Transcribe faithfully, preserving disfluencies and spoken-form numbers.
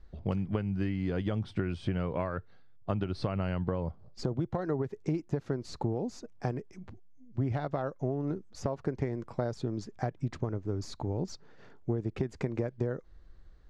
when when the uh, youngsters, you know, are under the Sinai umbrella? So we partner with eight different schools, and we have our own self-contained classrooms at each one of those schools where the kids can get their